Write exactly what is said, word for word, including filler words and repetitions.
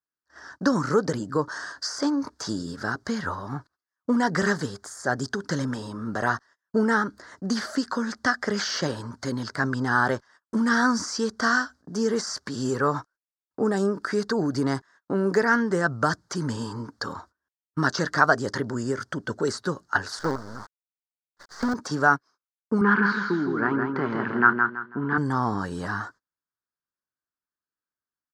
Don Rodrigo sentiva però una gravezza di tutte le membra, una difficoltà crescente nel camminare, una ansietà di respiro, una inquietudine, un grande abbattimento, ma cercava di attribuir tutto questo al sonno. Sentiva una rasura interna, una noia.